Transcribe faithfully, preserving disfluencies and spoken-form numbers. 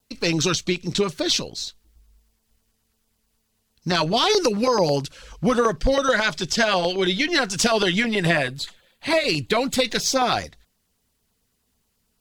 things or speaking to officials. Now, why in the world would a reporter have to tell, would a union have to tell their union heads, hey, don't take a side?